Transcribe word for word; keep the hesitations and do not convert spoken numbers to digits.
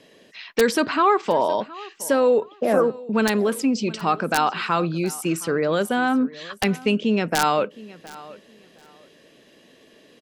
They're so powerful. They're so, powerful. so yeah. for when I'm listening to you talk about how you see surrealism, I'm thinking about